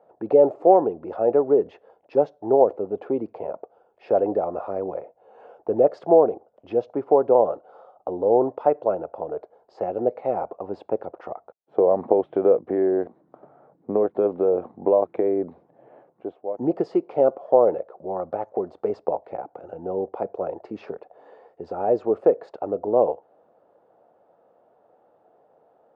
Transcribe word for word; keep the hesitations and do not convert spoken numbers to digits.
began forming behind a ridge just north of the treaty camp, shutting down the highway. The next morning, just before dawn, a lone pipeline opponent sat in the cab of his pickup truck. So I'm posted up here north of the blockade. Just watching. Mikasi Camp Horanek wore a backwards baseball cap and a No Pipeline t-shirt. His eyes were fixed on the glow